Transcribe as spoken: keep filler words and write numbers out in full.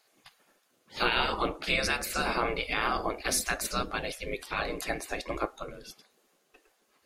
H- und Präsätze haben die R- und S-Sätze bei der Chemikalienkennzeichnung abgelöst.